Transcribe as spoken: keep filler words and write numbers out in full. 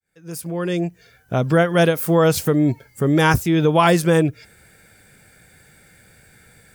This morning, uh, Brent read it for us from, from Matthew. The wise men